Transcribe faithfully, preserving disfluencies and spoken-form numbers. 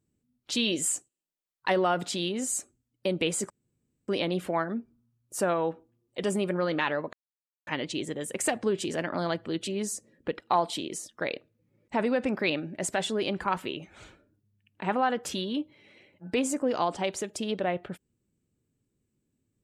Cheese. I love cheese in basically any form. So it doesn't even really matter what kind of cheese it is, except blue cheese. I don't really like blue cheese, but all cheese, great. Heavy whipping cream, especially in coffee. I have a lot of tea, basically all types of tea, but I prefer